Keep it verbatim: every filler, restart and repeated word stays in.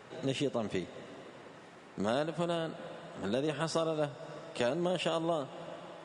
نشيطا فيه. مال فلان الذي حصل له كان ما شاء الله